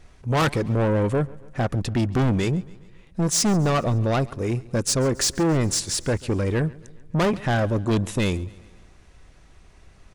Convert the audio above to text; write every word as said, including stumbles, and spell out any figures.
The market, moreover, happened to be booming, and it seemed not unlikely that so experienced a speculator might have a good thing.